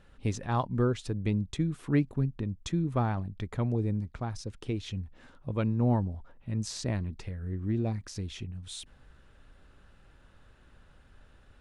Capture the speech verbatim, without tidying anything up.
His outbursts had been too frequent and too violent to come within the classification of a normal and sanitary relaxation of spirit.